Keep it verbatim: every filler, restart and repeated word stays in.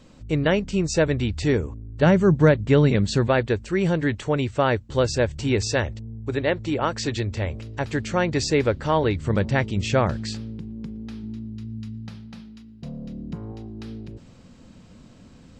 In nineteen seventy-two, diver Brett Gilliam survived a three hundred twenty-five plus F T ascent, with an empty oxygen tank, after trying to save a colleague from attacking sharks.